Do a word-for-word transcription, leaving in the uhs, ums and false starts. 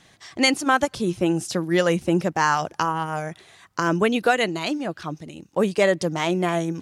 And then some other key things to really think about are um, when you go to name your company or you get a domain name